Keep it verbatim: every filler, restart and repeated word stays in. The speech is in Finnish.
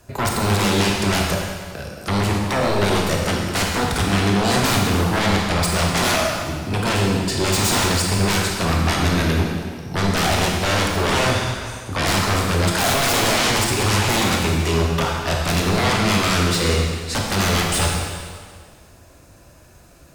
Kostumiseen liittyvät tämmöiset pollelit, että potkiminen on epääntynyt huomattavasti nykyisin sille sosiaalisesti hyväksyttävän mennä monta erittäin joukkueelle, joka on kasvua, koska on oikeasti ihan helvetin tiukka, että niin on niin tämmöisiä sattumalapsia